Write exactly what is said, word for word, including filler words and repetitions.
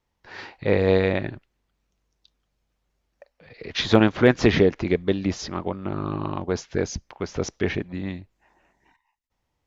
E, e ci sono influenze celtiche, bellissima, con eh, queste- questa specie di...